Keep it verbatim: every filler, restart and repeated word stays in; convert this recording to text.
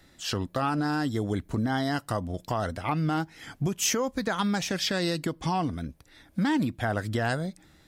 سلطانة يو البناية قابو قارد عما بوتشوبد عما شرشاية جو بارلمنت ماني بالغ جاوي